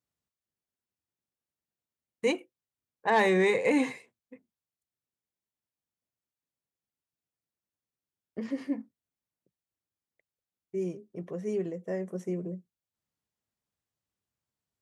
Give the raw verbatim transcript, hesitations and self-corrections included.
¿Sí? Ay, ve. Sí, imposible, estaba imposible.